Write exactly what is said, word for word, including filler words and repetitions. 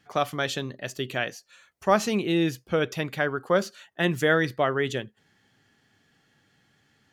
CloudFormation S D Ks. Pricing is per ten K request and varies by region.